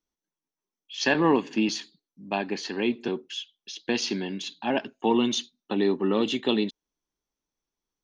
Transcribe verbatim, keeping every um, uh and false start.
Several of these Bagaceratops specimens are at Poland's Paleobiological Institute.